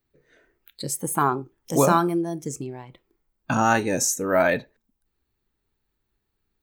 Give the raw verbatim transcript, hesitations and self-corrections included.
Just the song. The well, song in the Disney ride. Ah, yes, the ride.